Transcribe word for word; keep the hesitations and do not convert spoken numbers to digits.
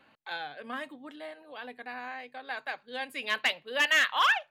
เอ่อ ไม่ กูพูดเล่น กูอะไรก็ได้ ก็แล้วแต่เพื่อนสิ งานแต่งเพื่อนน่ะ โอ๊ย